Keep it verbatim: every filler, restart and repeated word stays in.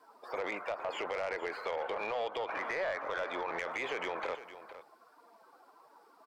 la nostra vita a superare questo nodo. L'idea è quella di un, a mio avviso, di un trasferimento